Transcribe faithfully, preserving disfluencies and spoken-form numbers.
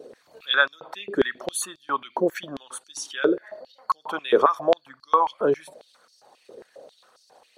Elle a noté que les procédures de confinement spécial contenaient rarement du gore injustifié.